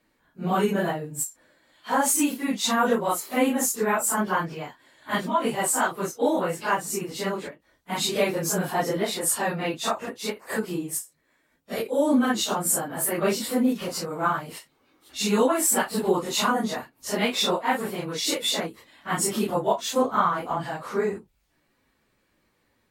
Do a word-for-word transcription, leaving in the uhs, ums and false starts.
Molly Malone's. Her seafood chowder was famous throughout Sandlandia, and Molly herself was always glad to see the children, and she gave them some of her delicious homemade chocolate chip cookies. They all munched on some as they waited for Nika to arrive. She always slept aboard the Challenger to make sure everything was shipshape and to keep a watchful eye on her crew.